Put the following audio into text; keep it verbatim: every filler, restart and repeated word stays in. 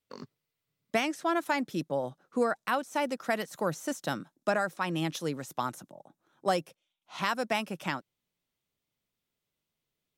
Banks want to find people who are outside the credit score system but are financially responsible, like have a bank account